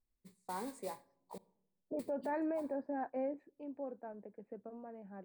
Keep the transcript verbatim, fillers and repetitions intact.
infancia. Y totalmente, o sea, es importante que sepan manejar